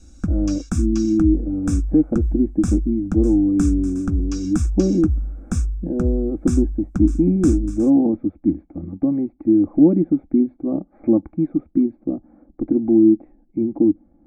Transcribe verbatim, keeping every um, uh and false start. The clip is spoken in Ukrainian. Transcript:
І це характеристика і здорової людської особистості, і здорового суспільства. Натомість хворі суспільства, слабкі суспільства потребують інколи